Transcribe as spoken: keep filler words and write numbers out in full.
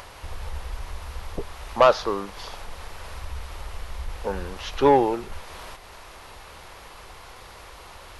muscles, um, stool,